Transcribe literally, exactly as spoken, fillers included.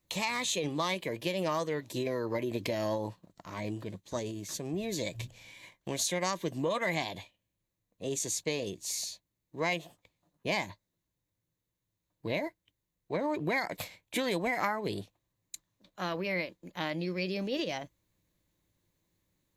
Cash and Mike are getting all their gear ready to go. I'm going to play some music. I'm going to start off with Motorhead. Ace of Spades. Right? Yeah. Where? Where? Where? Julia, where are we? Uh, we are at uh, New Radio Media.